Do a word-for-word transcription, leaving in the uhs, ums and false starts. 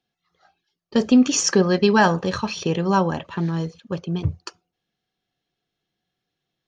Doedd dim disgwyl iddi weld ei cholli ryw lawer pan oedd wedi mynd.